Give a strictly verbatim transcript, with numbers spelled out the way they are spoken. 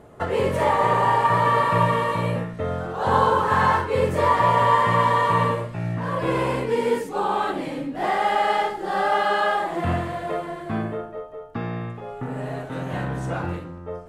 Happy day, oh happy day, a baby's born in Bethlehem. Bethlehem is rocking,